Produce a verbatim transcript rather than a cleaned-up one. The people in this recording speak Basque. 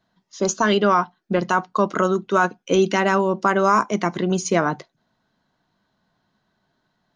Festa giroa, bertako produktuak, egitarau oparoa eta primizia bat.